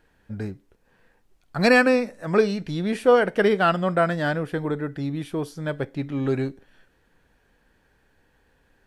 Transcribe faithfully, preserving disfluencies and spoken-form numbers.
ഉണ്ട്. അങ്ങനെയാണ് നമ്മൾ ഈ ടി വി ഷോ ഇടയ്ക്കിടയ്ക്ക് കാണുന്നതുകൊണ്ടാണ് ഞാൻ വിഷയം കൂടി ഒരു ടി വി ഷോസിനെ പറ്റിയിട്ടുള്ളൊരു